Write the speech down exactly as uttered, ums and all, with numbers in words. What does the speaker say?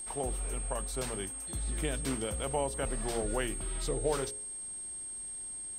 close in proximity. You can't do that. That ball's got to go away. So Hornets